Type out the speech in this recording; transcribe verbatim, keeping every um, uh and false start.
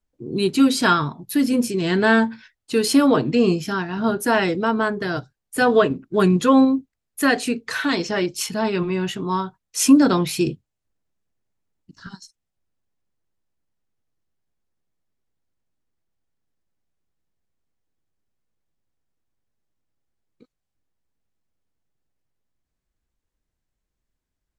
你就想最近几年呢，就先稳定一下，然后再慢慢的在稳稳中再去看一下其他有没有什么新的东西。